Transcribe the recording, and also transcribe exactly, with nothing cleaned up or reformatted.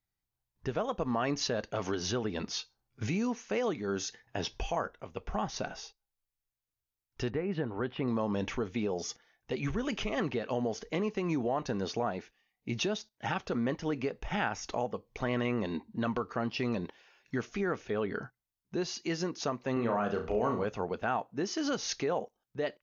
Develop a mindset of resilience. View failures as part of the process. Today's enriching moment reveals that you really can get almost anything you want in this life. You just have to mentally get past all the planning and number crunching and your fear of failure. This isn't something you're either born with or without. This is a skill that